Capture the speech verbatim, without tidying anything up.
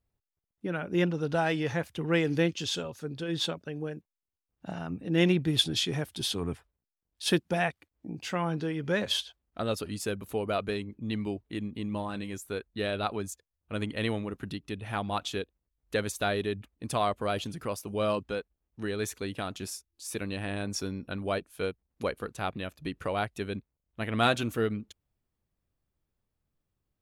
you know, at the end of the day, you have to reinvent yourself and do something when um, in any business you have to sort of sit back and try and do your best. And that's what you said before about being nimble in, in mining is that, yeah, that was, I don't think anyone would have predicted how much it devastated entire operations across the world. But realistically, you can't just sit on your hands and, and wait for wait for it to happen. You have to be proactive. And I can imagine from